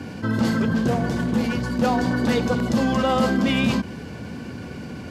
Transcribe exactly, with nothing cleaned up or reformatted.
But don't, please don't make a fool of me.